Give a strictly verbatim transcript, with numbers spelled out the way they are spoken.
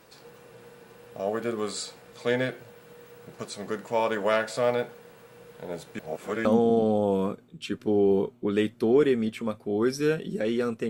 All we did was clean it and put some good quality wax on it. Então, tipo, o leitor emite uma coisa e aí a antena